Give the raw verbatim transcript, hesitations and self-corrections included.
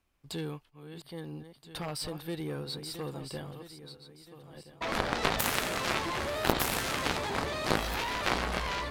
do. We can toss in videos and slow them down.